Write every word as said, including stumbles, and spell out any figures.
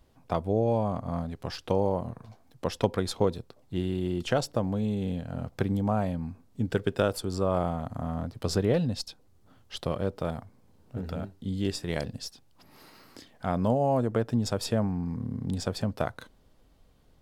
того, типа, что, типа, что происходит. И часто мы принимаем интерпретацию за, типа, за реальность, что это, mm-hmm. это и есть реальность. Но типа, это не совсем, не совсем так.